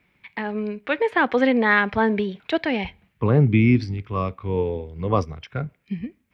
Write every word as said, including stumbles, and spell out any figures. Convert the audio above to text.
Um, poďme sa pozrieť na Plan B. Čo to je? Plan B vznikla ako nová značka. Uh-huh.